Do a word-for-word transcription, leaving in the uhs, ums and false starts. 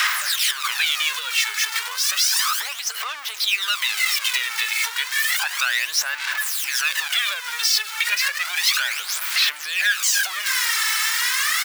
Snooker'da yeni yılı açıyor çünkü Masters. Ama biz önceki yıla bir gidelim dedik bugün. Hatta yani sen bize ödül vermemiz için birkaç kategori çıkardın. Şimdi evet. oyun...